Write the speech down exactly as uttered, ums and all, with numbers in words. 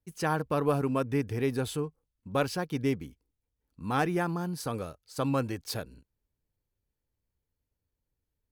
यी चाडपर्वहरूमध्ये धेरैजसो वर्षाकी देवी मारियाम्मानसँग सम्बन्धित छन्।